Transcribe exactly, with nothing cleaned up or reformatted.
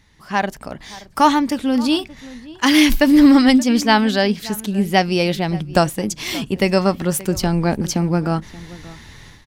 Hardcore. Kocham tych ludzi, ale w pewnym momencie myślałam, że ich wszystkich zawiję, już miałam ich dosyć i tego po prostu ciągłe, ciągłego